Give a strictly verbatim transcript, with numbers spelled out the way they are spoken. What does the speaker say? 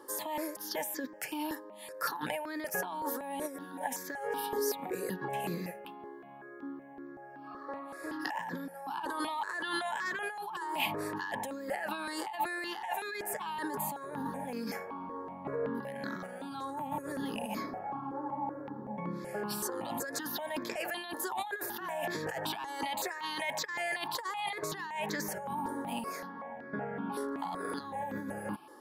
sweats disappear. Call me when it's over and myself has reappeared. I don't know, I don't know, I don't know, I don't know why I do it every, every, every time. It's only when I'm lonely. Sometimes I just wanna cave and I don't wanna fight. I try and I try and I try and I try and I try. Just hold me, I'm lonely.